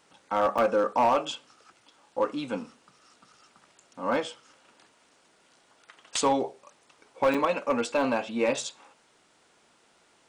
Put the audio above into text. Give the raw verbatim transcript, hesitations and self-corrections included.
are either odd or even. Alright? So, while you might not understand that yet,